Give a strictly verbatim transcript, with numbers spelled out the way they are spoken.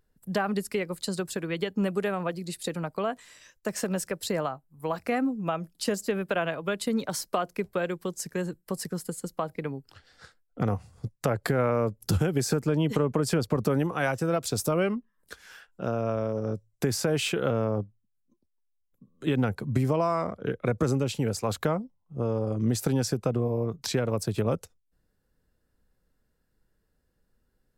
dám vždycky jako včas dopředu vědět, nebude vám vadit, když přijedu na kole, tak jsem dneska přijela vlakem, mám čerstvě vyprané oblečení a zpátky pojedu po, cykli, po cyklostezce zpátky domů. Ano, tak to je vysvětlení, pro, proč jsi ve sportovním a já tě teda představím. Ty seš jednak bývalá reprezentační veslařka, mistryně světa do dvacet tři let.